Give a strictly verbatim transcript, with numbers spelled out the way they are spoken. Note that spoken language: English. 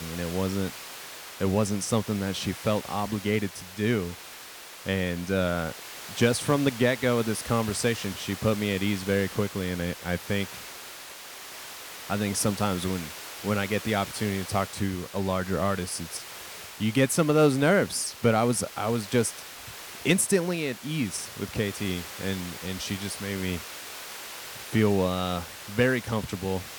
mean, it wasn't it wasn't something that she felt obligated to do. And uh, just from the get-go of this conversation, she put me at ease very quickly. And I, I think I think sometimes when when I get the opportunity to talk to a larger artist, it's you get some of those nerves. But I was I was just instantly at ease with K T, and, and she just made me feel uh, very comfortable